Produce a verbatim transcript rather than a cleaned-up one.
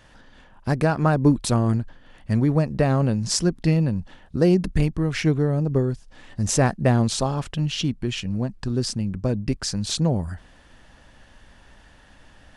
I got my boots on, and we went down and slipped in and laid the paper of sugar on the berth and sat down soft and sheepish and went to listening to Bud Dixon snore.